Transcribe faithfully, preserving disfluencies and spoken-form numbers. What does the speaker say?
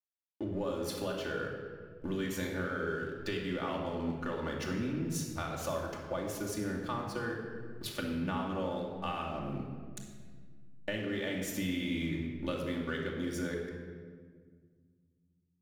was Fletcher, releasing her debut album, Girl of My Dreams. I uh, saw her twice this year in concert. It was phenomenal. Um, angry, angsty, lesbian breakup music.